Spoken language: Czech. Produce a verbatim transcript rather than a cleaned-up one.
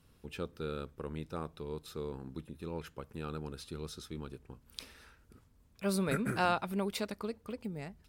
Učat promítá to, co buď dělal špatně, anebo nestihl se svýma dětma. Rozumím. A vnoučata, kolik, kolik jim je?